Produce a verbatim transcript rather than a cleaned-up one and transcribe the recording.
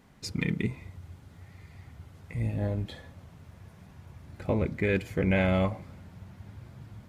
maybe, and call it good for now.